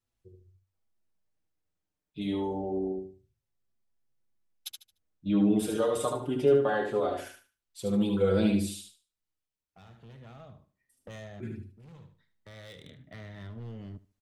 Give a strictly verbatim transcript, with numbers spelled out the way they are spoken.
E o, e o um você joga só com o Peter Parker, eu acho. Se eu não me engano, é isso. Ah, que legal. É, um, é, é um